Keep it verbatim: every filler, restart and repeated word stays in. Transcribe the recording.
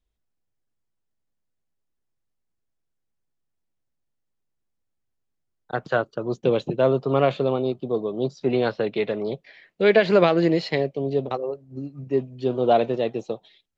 আচ্ছা আচ্ছা, বুঝতে পারছি। তাহলে তোমার আসলে মানে কি বলবো, মিক্স ফিলিং আছে আর কি এটা নিয়ে। তো এটা আসলে ভালো জিনিস, হ্যাঁ, তুমি যে ভালো দিক জন্য দাঁড়াতে চাইতেছো,